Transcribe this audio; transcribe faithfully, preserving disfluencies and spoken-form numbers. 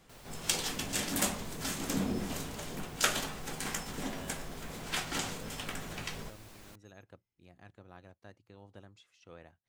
آه، ممكن انزل اركب يعني اركب العجله بتاعتي كده وافضل امشي في الشوارع.